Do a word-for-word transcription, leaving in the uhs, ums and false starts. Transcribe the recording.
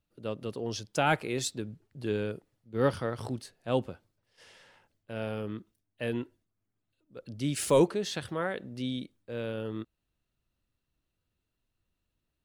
dat, dat onze taak is de, de burger goed helpen. Um, en die focus, zeg maar, die... Um,